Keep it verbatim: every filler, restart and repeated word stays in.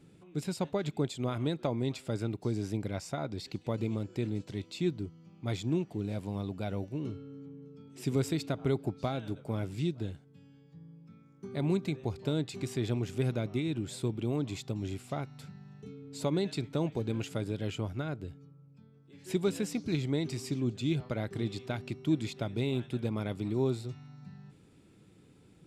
Você só pode continuar mentalmente fazendo coisas engraçadas que podem mantê-lo entretido, mas nunca o levam a lugar algum. Se você está preocupado com a vida, é muito importante que sejamos verdadeiros sobre onde estamos de fato. Somente então podemos fazer a jornada. Se você simplesmente se iludir para acreditar que tudo está bem, tudo é maravilhoso,